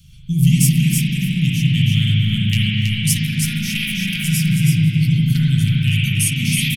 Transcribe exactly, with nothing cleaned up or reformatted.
O vice-presidente de memória do Abel, o secretário-chefe de casa civil, João Carlos Abel, substitui